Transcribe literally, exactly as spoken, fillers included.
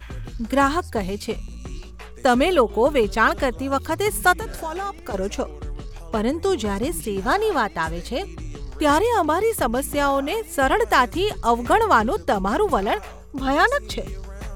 ગ્રાહક કહે છે, તમે લોકો વેચાણ કરતી વખતે સતત ફોલો-અપ કરો છો, પરંતુ જ્યારે સેવાની વાત આવે છે, ત્યારે અમારી સમસ્યાઓને સરળતાથી અવગણવાનું તમારું વલણ ભયાનક છે.